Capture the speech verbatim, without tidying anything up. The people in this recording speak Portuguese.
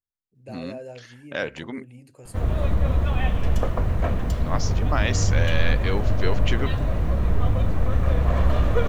Da, Hum. da, da É, vida, eu digo, como eu lido com as coisas. nossa, demais. É, eu, eu tive